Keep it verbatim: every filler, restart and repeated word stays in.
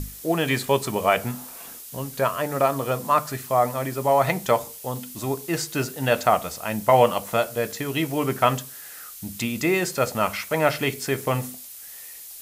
ohne dies vorzubereiten. Und der ein oder andere mag sich fragen, aber dieser Bauer hängt doch. Und so ist es in der Tat. Das ist ein Bauernopfer, der Theorie wohlbekannt. Und die Idee ist, dass nach Sprenger Schlicht C fünf